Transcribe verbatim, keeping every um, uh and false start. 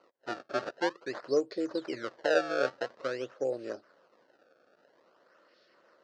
This district is located in the Palm North of California.